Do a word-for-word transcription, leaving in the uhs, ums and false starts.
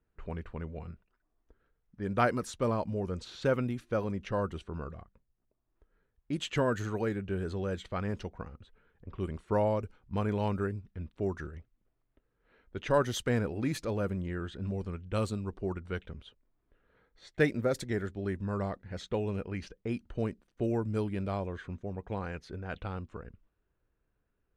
twenty twenty-one. The indictments spell out more than seventy felony charges for Murdaugh. Each charge is related to his alleged financial crimes, including fraud, money laundering, and forgery. The charges span at least eleven years and more than a dozen reported victims. State investigators believe Murdaugh has stolen at least eight point four million dollars from former clients in that time frame.